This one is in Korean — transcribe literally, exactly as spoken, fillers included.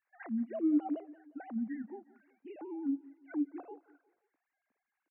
잠들고 잠들고